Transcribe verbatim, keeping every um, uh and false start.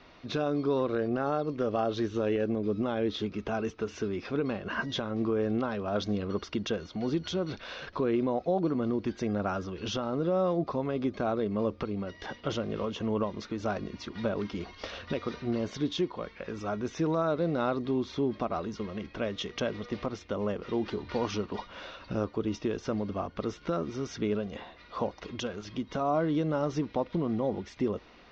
Django Reinhardt važi za jednog od najvećih gitarista svih vremena. Django je najvažniji evropski džez muzičar koji je imao ogroman uticaj na razvoj žanra u kome je gitara imala primat. Žan je rođen u romskoj zajednici u Belgiji. Nakon nesreće koja ga je zadesila, Reinhardtu su paralizovani treći i četvrti prsta leve ruke u požaru. Koristio je samo dva prsta za sviranje. Hot jazz guitar je naziv potpuno novog stila